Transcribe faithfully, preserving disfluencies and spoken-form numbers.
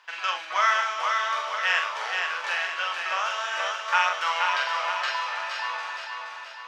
the world and older than the blood I've known.